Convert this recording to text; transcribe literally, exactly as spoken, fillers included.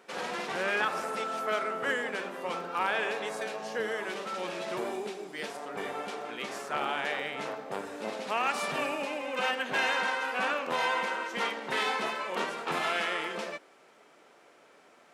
Lass dich verwöhnen von all diesen Schönen und du wirst glücklich sein. Hast du dein Herz